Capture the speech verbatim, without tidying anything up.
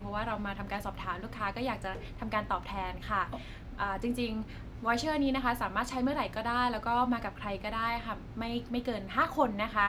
เพราะว่าเรามาทำการสอบถามลูกค้าก็อยากจะทำการตอบแทนค่ะจริงๆวอเชอร์นี้นะคะสามารถใช้เมื่อไหร่ก็ได้แล้วก็มากับใครก็ได้ค่ะไม่ไม่เกินห้าคนนะคะ